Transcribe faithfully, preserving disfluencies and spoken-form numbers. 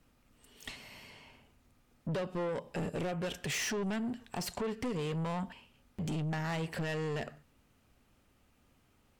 Dopo eh, Robert Schumann ascolteremo di Michael